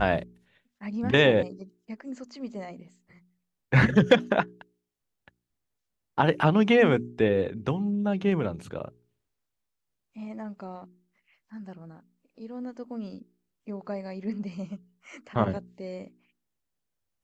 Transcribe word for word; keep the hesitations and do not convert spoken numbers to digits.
はい。ありますよで、ね。逆にそっち見てないです。あれ、あのゲームってどんなゲームなんですか？えーなんか、なんだろうな。いろんなとこに妖怪がいるんで戦はい。って、